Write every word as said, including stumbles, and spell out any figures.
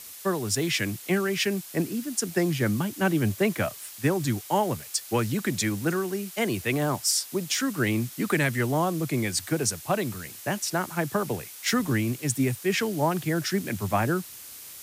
fertilization, aeration, and even some things you might not even think of. They'll do all of it, while you can do literally anything else. With TruGreen, you can have your lawn looking as good as a putting green. That's not hyperbole. TruGreen is the official lawn care treatment provider